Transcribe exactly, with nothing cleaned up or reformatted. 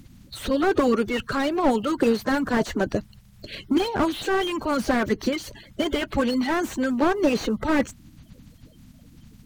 Sola doğru bir kayma olduğu gözden kaçmadı. Ne Australian Conservatives ne de Pauline Hanson'ın One Nation Party